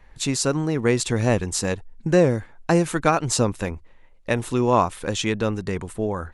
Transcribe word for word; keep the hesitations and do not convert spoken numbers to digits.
She suddenly raised her head and said, "There, I have forgotten something," and flew off as she had done the day before.